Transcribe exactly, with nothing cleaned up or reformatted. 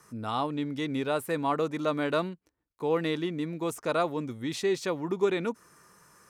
ನಾವ್ ನಿಮ್ಗೆ ನಿರಾಸೆ ಮಾಡೋದಿಲ್ಲ ಮೇಡಂ, ಕೋಣೆಲಿ ನಿಮ್ಗೋಸ್ಕರ ಒಂದ್ ವಿಶೇಷ ಉಡುಗೊರೆನೂ